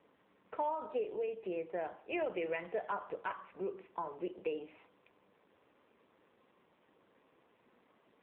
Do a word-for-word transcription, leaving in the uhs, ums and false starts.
Called Gateway Theatre, it will be rented out to arts groups on weekdays.